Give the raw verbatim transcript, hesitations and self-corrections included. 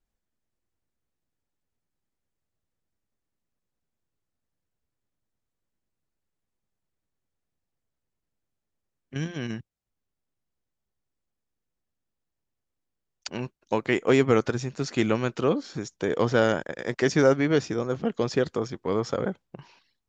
Mm, mm, ok, oye, pero trescientos kilómetros, este, o sea, ¿en qué ciudad vives y dónde fue el concierto, si puedo saber?